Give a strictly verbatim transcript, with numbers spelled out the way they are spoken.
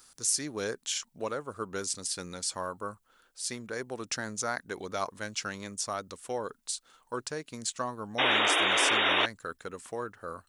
The Sea Witch, whatever her business in this harbor, seemed able to transact it without venturing inside the forts, or taking stronger moorings than a single anchor could afford her.